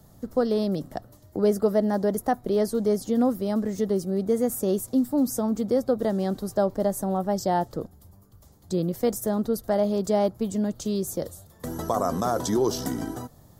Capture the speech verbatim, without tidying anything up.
Polêmica. O ex-governador está preso desde novembro de dois mil e dezesseis em função de desdobramentos da Operação Lava Jato. Jennifer Santos para a Rede A E R P de Notícias. Paraná de hoje.